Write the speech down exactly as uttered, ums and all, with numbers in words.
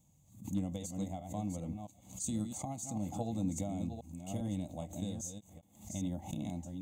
you know, basically have fun with them. So you're constantly holding the gun, carrying it like this, and your hand